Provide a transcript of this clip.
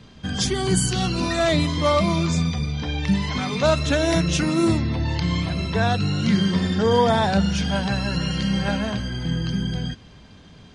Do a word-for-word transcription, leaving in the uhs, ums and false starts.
Chasing rainbows, and I loved her true, and God, you know I've tried.